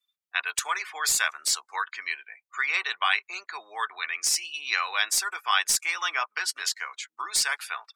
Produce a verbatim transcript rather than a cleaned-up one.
and a twenty-four seven support community. Created by Inc award-winning C E O and certified scaling-up business coach Bruce Eckfeldt,